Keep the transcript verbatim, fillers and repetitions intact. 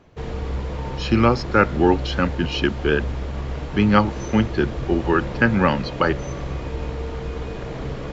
She lost that World Championship bid, being outpointed over ten rounds by